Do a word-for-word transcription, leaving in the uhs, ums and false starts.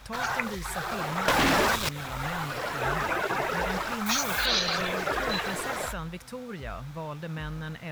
Taken visar skillnaden mellan män och kvinnor. Medan kvinnor föredrar tronprinsessan Victoria valde männen